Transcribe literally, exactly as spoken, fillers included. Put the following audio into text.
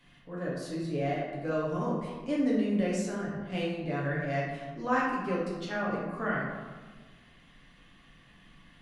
Word up Susie had to go home in the noonday sun, hanging down her head like a guilty child and crying,